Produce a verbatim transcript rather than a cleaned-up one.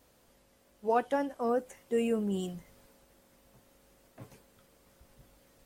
What on earth do you mean?